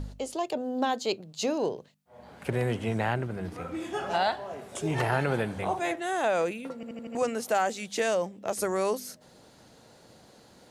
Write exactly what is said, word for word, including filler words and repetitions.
It's like a magic jewel. Do you need a hand with anything? Huh? Do you need a hand with anything? Oh, babe, no. You won the stars, you chill. That's the rules.